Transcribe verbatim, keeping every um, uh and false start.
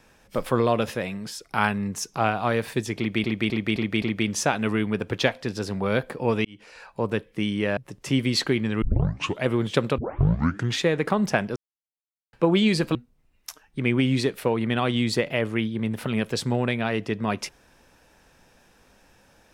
but for a lot of things. And uh, I have physically beatly, beatly, beatly, beatly been sat in a room where the projector doesn't work, or the or the the, uh, the T V screen in the room, so everyone's jumped on and share the content. But we use it for, you mean we use it for, you mean I use it every, you mean, funnily enough, this morning I did my... T-